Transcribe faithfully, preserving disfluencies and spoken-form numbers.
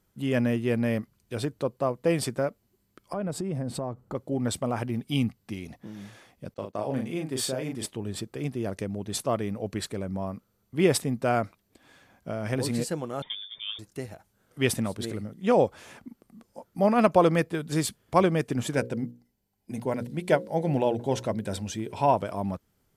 jne, jne. Ja sitten tota, tein sitä aina siihen saakka, kunnes mä lähdin Inttiin. Mm. Ja tota, olin Intissä ja Intissä tulin sitten, Intin jälkeen muutin Stadiin opiskelemaan viestintää. Helsingin... Onko se semmoinen asia tehdä? Viestinnän opiskeleminen. Niin. Joo. Mä oon aina paljon miettinyt, siis paljon miettinyt sitä, että, niin kuin aina, että mikä, onko mulla ollut koskaan mitään semmoisia haaveammatteja.